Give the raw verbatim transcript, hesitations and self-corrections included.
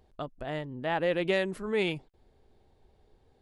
Up and at it again for me.